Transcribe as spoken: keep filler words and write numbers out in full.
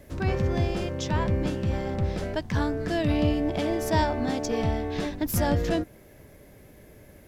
Briefly trap me here, but conquering is out, my dear, and so from